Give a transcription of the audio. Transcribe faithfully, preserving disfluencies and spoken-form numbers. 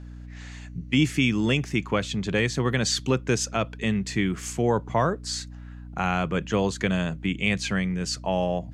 Beefy, lengthy question today, so we're going to split this up into four parts, uh, but Joel's going to be answering this all